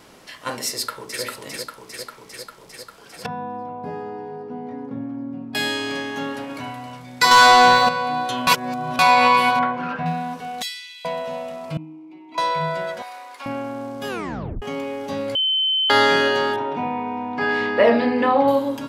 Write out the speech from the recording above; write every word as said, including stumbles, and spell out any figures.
And this is called Drifting. This is called, this is called, this is called, this is called, this is called. Let me know